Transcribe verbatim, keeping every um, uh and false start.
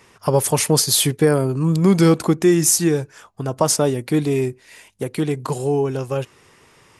Ah bah franchement c'est super. Nous nous, de notre côté ici, euh, on n'a pas ça. Il y a que les, il y a que les gros lavages.